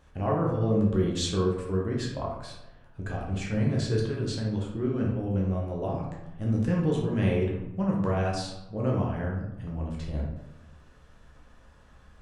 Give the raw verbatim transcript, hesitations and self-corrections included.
An auger hole in the breech served for a grease box. A cotton string assisted a single screw in holding on the lock, and the thimbles were made, one of brass, one of iron, and one of tin.